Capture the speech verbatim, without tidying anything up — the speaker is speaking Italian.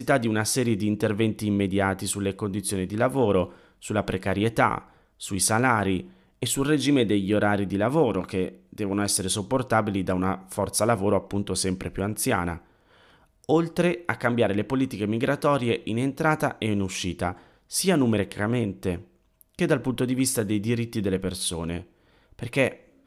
di una serie di interventi immediati sulle condizioni di lavoro, sulla precarietà, sui salari e sul regime degli orari di lavoro che devono essere sopportabili da una forza lavoro appunto sempre più anziana, oltre a cambiare le politiche migratorie in entrata e in uscita, sia numericamente che dal punto di vista dei diritti delle persone, perché